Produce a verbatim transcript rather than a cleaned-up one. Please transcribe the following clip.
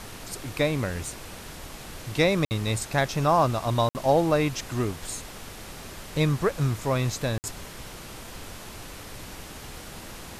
gamers. Gaming is catching on among all age groups. In Britain, for instance,